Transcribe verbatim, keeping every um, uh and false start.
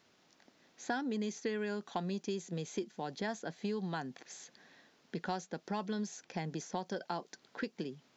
Some ministerial committees may sit for just a few months because the problems can be sorted out quickly.